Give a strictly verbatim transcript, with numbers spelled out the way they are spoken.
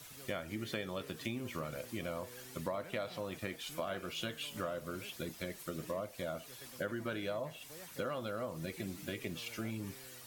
Yeah, he was saying let the teams run it. You know, the broadcast only takes five or six drivers they pick for the broadcast. Everybody else, they're on their own. They can they can stream